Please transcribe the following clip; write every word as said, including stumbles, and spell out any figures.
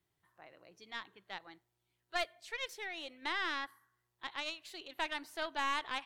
by the way. Did not get that one. But Trinitarian math, I, I actually, in fact, I'm so bad, I